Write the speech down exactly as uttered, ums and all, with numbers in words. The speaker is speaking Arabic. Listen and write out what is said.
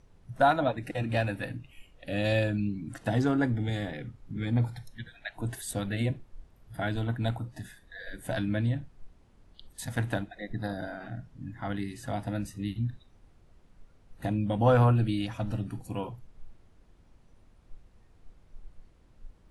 طلعنا بعد كده رجعنا تاني. آم، كنت عايز اقول لك، بما بما انك كنت بتقول انك كنت في السعوديه، فعايز اقول لك ان انا كنت في في المانيا. سافرت المانيا كده من حوالي سبع ثمان سنين. كان بابايا هو اللي بيحضر الدكتوراه.